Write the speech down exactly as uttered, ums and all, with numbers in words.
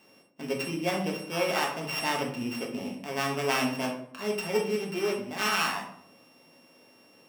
And the two youngest stared up and shouted abuse at me, along the lines of, "I told you to do it now."